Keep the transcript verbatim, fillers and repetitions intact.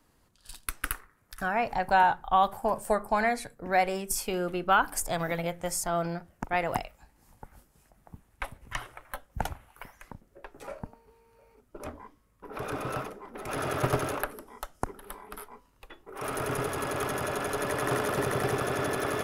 All right, I've got all cor four corners ready to be boxed, and we're gonna get this sewn right away.